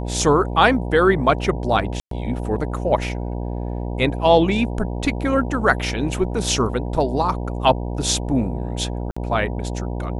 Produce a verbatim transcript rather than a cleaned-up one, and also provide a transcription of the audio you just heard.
Sir, I'm very much obliged to you for the caution, and I'll leave particular directions with the servant to lock up the spoons," replied Mister Gunt.